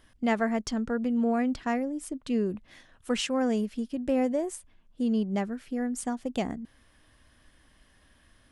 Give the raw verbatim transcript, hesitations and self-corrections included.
Never had temper been more entirely subdued, for surely if he could bear this, he need never fear himself again.